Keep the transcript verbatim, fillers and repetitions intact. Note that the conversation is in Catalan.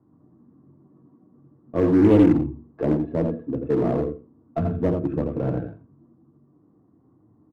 El Guillem, cansat de fer mal, es va posar frare.